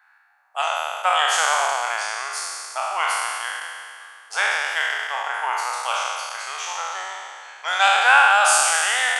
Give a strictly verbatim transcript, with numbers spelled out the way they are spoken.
А там мне все равно присылаются на поиск эффекта. За эти эффекты потом приходится расплачиваться при следующем рождении. Но иногда нас жалеют